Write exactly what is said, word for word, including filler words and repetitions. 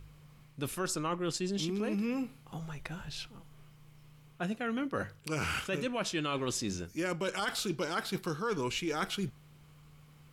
The first inaugural season she played? Mm-hmm. Oh, my gosh. I think I remember. I did watch the inaugural season. Yeah, but actually, but actually for her, though, she actually